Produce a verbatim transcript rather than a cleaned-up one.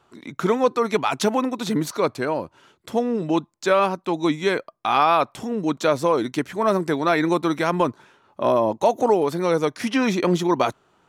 그런 것도 이렇게 맞춰보는 것도 재밌을 것 같아요. 통 못 짜 핫도그 이게 아, 통 못 짜서 이렇게 피곤한 상태구나 이런 것도 이렇게 한번 어, 거꾸로 생각해서 퀴즈 형식으로 맞